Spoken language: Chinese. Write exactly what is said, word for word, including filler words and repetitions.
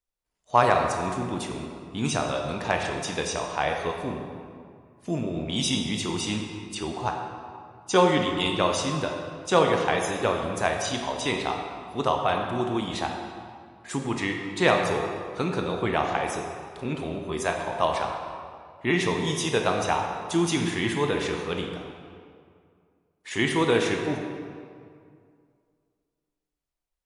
花样层出不穷，影响了能看手机的小孩和父母。父母迷信于求新求快，教育理念要新的，教育孩子要赢在起跑线上，辅导班多多益善。殊不知这样做很可能会让孩子统统毁在跑道上。人手一机的当下，究竟谁说的是合理的？谁说的是不